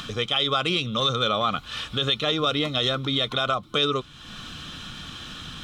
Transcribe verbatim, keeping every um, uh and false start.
desde Cay Barién, no desde La Habana, desde Cay Barién, allá en Villa Clara, Pedro